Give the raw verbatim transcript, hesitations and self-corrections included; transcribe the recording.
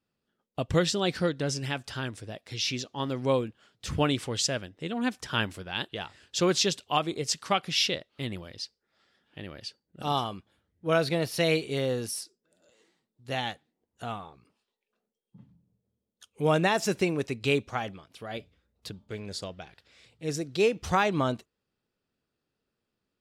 A person like her doesn't have time for that because she's on the road twenty-four seven. They don't have time for that. Yeah. So it's just obvious. It's a crock of shit. Anyways. Anyways. Um, what I was going to say is that, um, well, and that's the thing with the Gay Pride Month, right? To bring this all back, is that Gay Pride Month